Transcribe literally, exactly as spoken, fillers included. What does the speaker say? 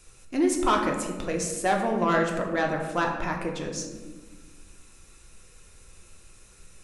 In his pockets he placed several large but rather flat packages.